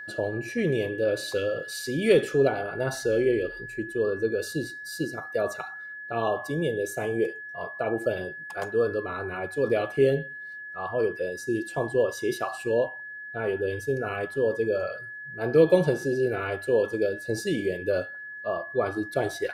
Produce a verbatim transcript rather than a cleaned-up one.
从去年的十一月出来嘛，那十二月有人去做了这个 市, 市场调查，到今年的三月、哦、大部分蛮多人都把它拿来做聊天，然后有的人是创作写小说，那有的人是拿来做这个，蛮多工程师是拿来做这个程式语言的呃，不管是撰写